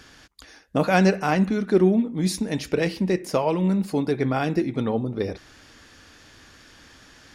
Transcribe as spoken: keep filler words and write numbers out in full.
Nach einer Einbürgerung müssen entsprechende Zahlungen von der Gemeinde übernommen werden.